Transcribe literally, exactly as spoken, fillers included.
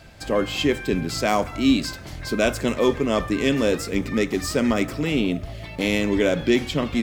start shifting to southeast. So that's going to open up the inlets and make it semi-clean, and we're going to have big chunky